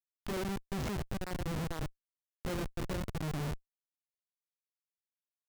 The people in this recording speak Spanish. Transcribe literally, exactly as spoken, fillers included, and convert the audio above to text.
pueden